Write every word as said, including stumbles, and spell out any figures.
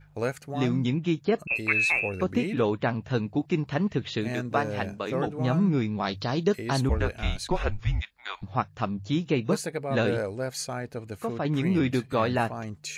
Liệu những ghi chép có tiết lộ rằng thần của Kinh Thánh thực sự được ban hành bởi một nhóm người ngoài trái đất Anunnaki có hành vi nghịch ngợm hoặc thậm chí gây bất lợi? Có phải những người được gọi là